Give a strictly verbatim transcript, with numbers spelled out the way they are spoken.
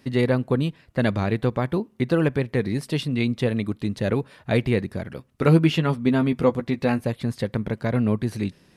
జయరాం కొని తన భార్యతో పాటు ఇతరుల పేరిట రిజిస్ట్రేషన్ చేయించారని గుర్తించారు ఐటీ అధికారులు. Prohibition of benami property transactions చట్టం ప్రకారం నోటీసులు